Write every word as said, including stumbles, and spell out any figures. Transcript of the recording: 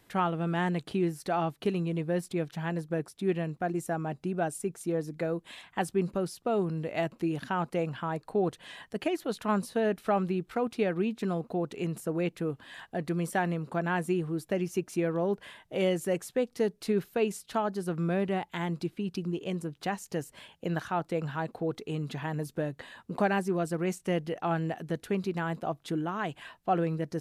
Trial of a man accused of killing University of Johannesburg student Palesa Madiba six years ago has been postponed at the Gauteng High Court. The case was transferred from the Protea Regional Court in Soweto. Uh, Dumisani Mkwanazi, who's thirty-six-year-old, is expected to face charges of murder and defeating the ends of justice in the Gauteng High Court in Johannesburg. Mkwanazi was arrested on the twenty-ninth of July following the